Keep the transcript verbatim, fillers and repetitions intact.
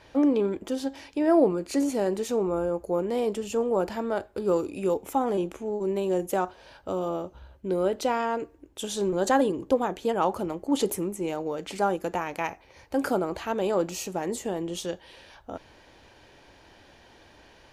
嗯，你们就是因为我们之前就是我们国内就是中国他们有有放了一部那个叫呃哪吒，就是哪吒的影动画片，然后可能故事情节我知道一个大概，但可能他没有就是完全就是